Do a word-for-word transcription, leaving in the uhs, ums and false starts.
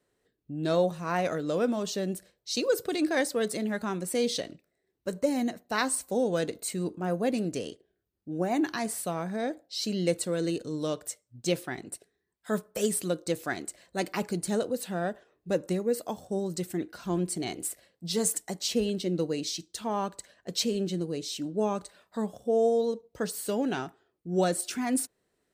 No high or low emotions. She was putting curse words in her conversation. But then fast forward to my wedding day. When I saw her, she literally looked different. Her face looked different. Like I could tell it was her, but there was a whole different countenance. Just a change in the way she talked, a change in the way she walked. Her whole persona was transformed.